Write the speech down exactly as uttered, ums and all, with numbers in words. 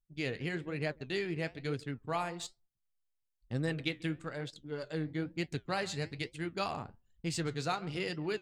get it. Here's what he'd have to do. He'd have to go through Christ. And then to get through Christ, uh, get to Christ, he'd have to get through God. He said, because I'm hid with